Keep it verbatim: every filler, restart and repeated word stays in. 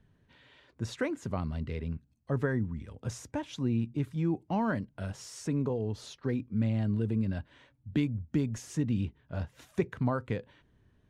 The strengths of online dating are very real, especially if you aren't a single straight man living in a big, big city, a thick market.